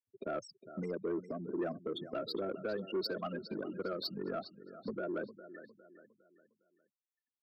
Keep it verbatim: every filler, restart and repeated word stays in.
med och utlandet och jämförelse där. Så där, där introducerar man en hel drös nya modeller.